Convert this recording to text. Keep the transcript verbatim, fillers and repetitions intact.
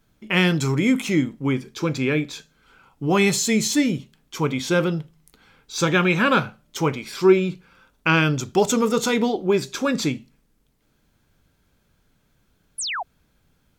and Ryukyu with twenty-eight, Y S C C twenty-seven, Sagami Hana twenty-three, and bottom of the table with twenty.